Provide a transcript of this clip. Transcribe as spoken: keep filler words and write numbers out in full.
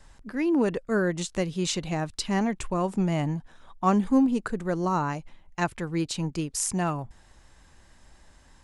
Greenwood urged that he should have ten or twelve men on whom he could rely after reaching deep snow.